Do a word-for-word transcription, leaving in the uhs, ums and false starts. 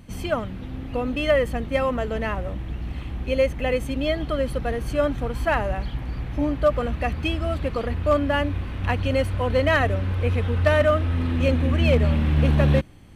con vida de Santiago Maldonado y el esclarecimiento de su operación forzada, junto con los castigos que correspondan a quienes ordenaron, ejecutaron y encubrieron esta